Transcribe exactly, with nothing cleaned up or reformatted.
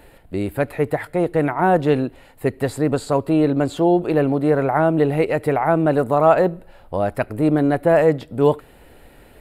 بفتح تحقيق عاجل في التسريب الصوتي المنسوب إلى المدير العام للهيئة العامة للضرائب وتقديم النتائج بوقت